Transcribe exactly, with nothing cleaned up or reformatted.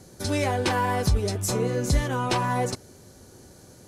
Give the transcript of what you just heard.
We are lies, we are tears in our eyes.